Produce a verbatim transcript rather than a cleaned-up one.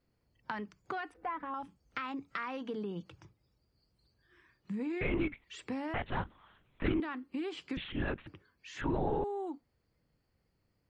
und kurz darauf ein Ei gelegt. Wenig später bin dann ich geschlüpft. Schuh!